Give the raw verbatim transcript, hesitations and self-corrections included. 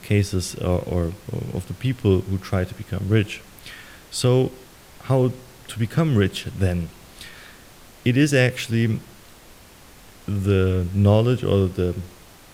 cases or, or, or of the people who try to become rich. So how to become rich then? It is actually the knowledge or the